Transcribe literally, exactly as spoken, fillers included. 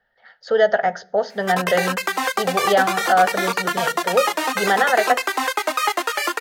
sudah terekspos dengan brand ibu yang uh, sebelum-sebelumnya itu, di mana mereka